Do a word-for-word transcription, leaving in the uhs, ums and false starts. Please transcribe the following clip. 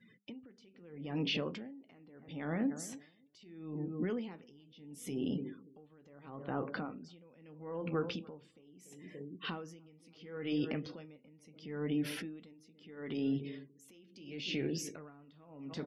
in particular young children and their parents, to really have agency over their health outcomes. You know, in a world where people face housing insecurity, employment insecurity, food insecurity, safety issues around home, to